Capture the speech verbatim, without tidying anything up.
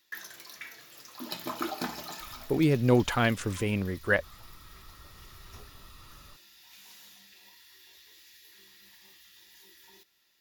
But we had no time for vain regret.